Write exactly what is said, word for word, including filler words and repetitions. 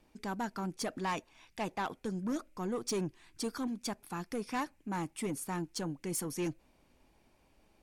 cáo bà con chậm lại, cải tạo từng bước có lộ trình, chứ không chặt phá cây khác mà chuyển sang trồng cây sầu riêng.